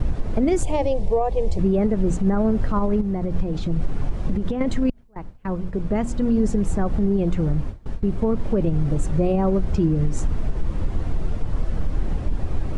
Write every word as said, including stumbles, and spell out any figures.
And this having brought him to the end of his melancholy meditation, he began to reflect how he could best amuse himself in the interim before quitting this vale of tears.